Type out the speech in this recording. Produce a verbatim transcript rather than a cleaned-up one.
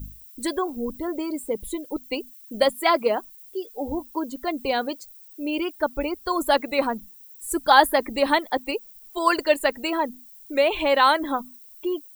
ਜਦੋਂ ਹੋਟਲ ਦੇ ਰਿਸੈਪਸ਼ਨ ਉੱਤੇ ਦੱਸਿਆ ਗਿਆ ਕੀ ਉਹ ਕੁੱਝ ਘੰਟਿਆਂ ਵਿੱਚ ਮੇਰੇ ਕੱਪੜੇ ਧੋ ਸਕਦੇ ਹਨ, ਸੁਕਾ ਸਕਦੇ ਹਨ ਅਤੇ ਫੋਲਡ ਕਰ ਸਕਦੇ ਹਨ, ਮੈਂ ਹੈਰਾਨ ਹਾਂ ਕੀ